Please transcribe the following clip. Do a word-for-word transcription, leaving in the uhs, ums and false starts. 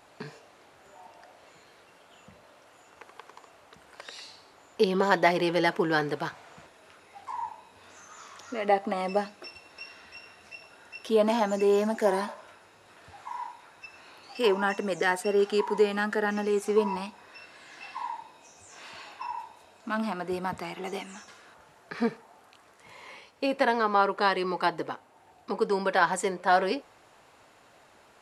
එහෙම හදාහිරේ වෙලා පුළුවන්ද බං? වැඩක් නෑ බං. කියන හැමදේම කරා. ඒ වුණාට මෙදාසරේ කියපු දේ නම් කරන්න ලේසි වෙන්නේ නෑ. මං හැමදේම අතහැරලා දැම්මා. ඒ තරම් අමාරු කාර්යය මොකද්ද බං? මොකද උඹට අහසෙන් තරුයි